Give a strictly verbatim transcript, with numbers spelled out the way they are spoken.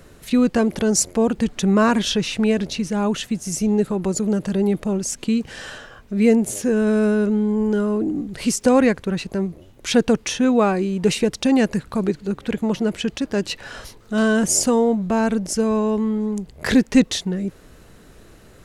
Trafiły tam transporty czy marsze śmierci za Auschwitz i z innych obozów na terenie Polski, więc no, historia, która się tam przetoczyła i doświadczenia tych kobiet, do których można przeczytać, są bardzo krytyczne.